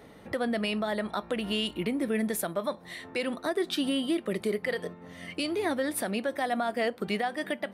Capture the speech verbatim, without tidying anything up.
வந்த மேம்பாலம் அப்படியே இடிந்து விழுந்த சம்பவம் பெரும் அதிர்ச்சியை ஏற்படுத்தியிருக்கிறது. இந்தியாவில் சமீப காலமாக புதிதாக கட்ட